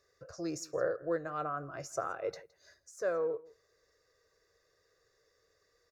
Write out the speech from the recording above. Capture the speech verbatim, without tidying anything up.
the police were, were not on my side. So